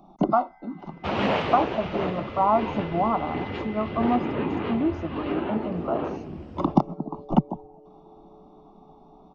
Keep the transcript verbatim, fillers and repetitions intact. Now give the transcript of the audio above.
But, despite entering the clouds of Wana, she wrote almost exclusively in English.